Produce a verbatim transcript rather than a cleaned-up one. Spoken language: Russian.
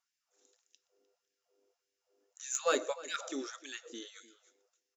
Дизлайк, поправьте уже, блядь, ее.